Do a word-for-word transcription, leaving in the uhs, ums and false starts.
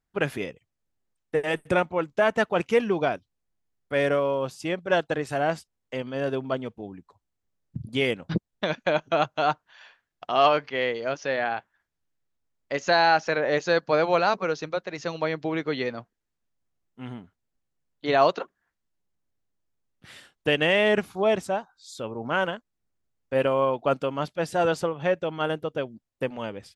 ¿Prefieres? Teletransportarte a cualquier lugar, pero siempre aterrizarás en medio de un baño público, lleno. Ok, o sea, esa, ser- eso de poder volar, pero siempre aterriza en un baño público lleno. Ujú. ¿Y la otra? Tener fuerza sobrehumana, pero cuanto más pesado es el objeto, más lento te, te mueves.